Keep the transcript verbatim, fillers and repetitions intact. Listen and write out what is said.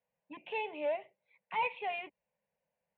You came here. I assure you